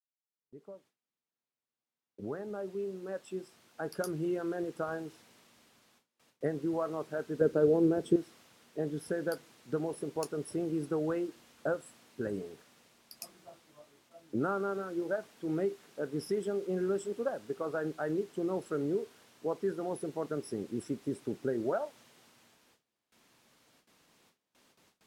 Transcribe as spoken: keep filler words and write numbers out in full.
Because when I win matches, I come here many times, and you are not happy that I won matches, and you say that the most important thing is the way of playing. No, no, no, you have to make a decision in relation to that, because I, I need to know from you what is the most important thing. If it is to play well,